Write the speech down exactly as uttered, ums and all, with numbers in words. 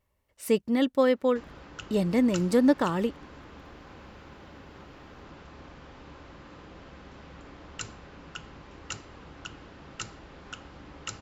Signal പോയപ്പോൾ എൻറെ നെഞ്ചൊന്ന് കാളി.